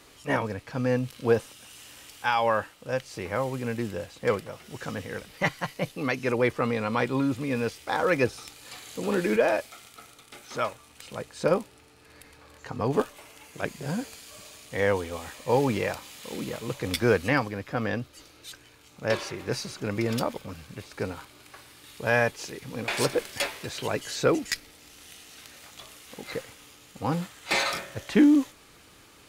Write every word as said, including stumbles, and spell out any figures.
Now we're going to come in with our, let's see, how are we going to do this? Here we go. We'll come in here. He might get away from me and I might lose me an asparagus. Don't want to do that. So, just like so. Come over like that. There we are. Oh yeah. Oh yeah, looking good. Now we're going to come in. Let's see, this is going to be another one. It's going to, let's see, I'm going to flip it just like so. Okay. One, a two,